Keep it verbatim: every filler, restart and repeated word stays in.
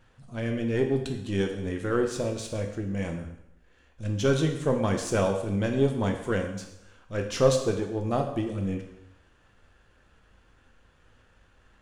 I am enabled to give in a very satisfactory manner, and judging from myself and many of my friends, I trust that it will not be uninteresting.